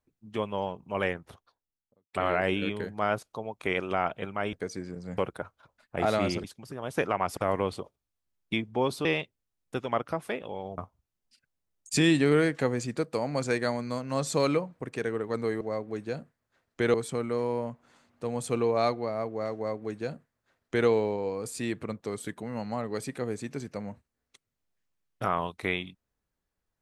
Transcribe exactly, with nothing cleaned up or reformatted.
yo no, no le entro. Ok, La verdad, ok, ahí ok. más como que la, el maíz Que sí, sí, sí. torca. Ahí Ah, la sí, mazorca. ¿cómo se llama ese? La más sabroso. ¿Y vos sos de, de tomar café o no? Sí, yo creo que cafecito tomo, o sea, digamos, no, no solo, porque recuerdo cuando vivo agua y ya, pero solo, tomo solo agua, agua, agua, agua y ya. Pero sí, de pronto estoy con mi mamá o algo así, cafecito sí tomo. Ah, ok.